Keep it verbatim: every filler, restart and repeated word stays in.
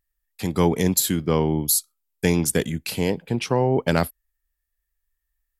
can go into those things that you can't control. And I